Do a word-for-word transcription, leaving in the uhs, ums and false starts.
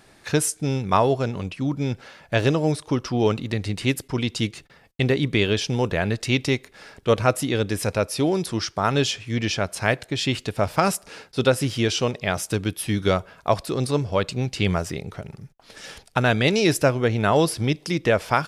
Christen, Mauren und Juden, Erinnerungskultur und Identitätspolitik in der iberischen Moderne tätig. Dort hat sie ihre Dissertation zu spanisch-jüdischer Zeitgeschichte verfasst, sodass Sie hier schon erste Bezüge auch zu unserem heutigen Thema sehen können. Anna Menny ist darüber hinaus Mitglied der Fach-